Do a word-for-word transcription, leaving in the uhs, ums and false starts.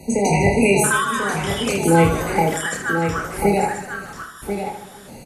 Like, like, like,